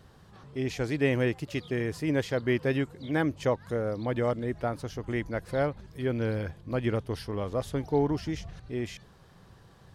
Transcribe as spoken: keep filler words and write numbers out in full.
és az idején, hogy egy kicsit színesebbé tegyük, nem csak magyar néptáncosok lépnek fel, jön nagyiratosul az asszonykórus is, és